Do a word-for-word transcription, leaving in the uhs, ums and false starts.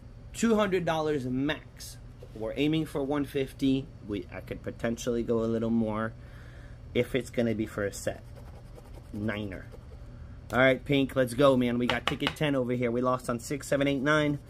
two hundred dollars max. We're aiming for one hundred fifty dollars. We I could potentially go a little more if it's gonna be for a set. Niner. All right, Pink, let's go, man. We got ticket ten over here. We lost on six, seven, eight, nine.